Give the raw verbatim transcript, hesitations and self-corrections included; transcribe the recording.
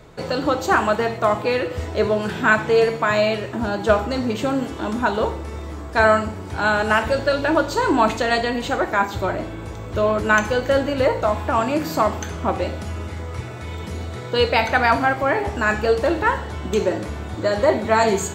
তেল হচ্ছে আমাদের ত্বকের এবং হাতের পায়ের যত্নে ভীষণ ভালো, কারণ নারকেল তেলটা হচ্ছে ময়শ্চারাইজার হিসাবে কাজ করে। তো নারকেল তেল দিলে ত্বকটা অনেক সফট হবে। তো এই প্যাকটা ব্যবহার করে নারকেল তেলটা দিবেন যাদের ড্রাই